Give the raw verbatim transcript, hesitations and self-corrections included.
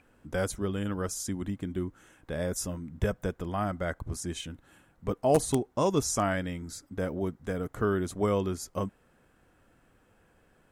That's really interesting to see what he can do to add some depth at the linebacker position. But also other signings that would that occurred as well as uh,